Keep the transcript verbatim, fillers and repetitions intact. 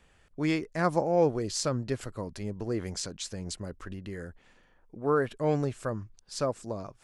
We have always some difficulty in believing such things, my pretty dear, were it only from self-love.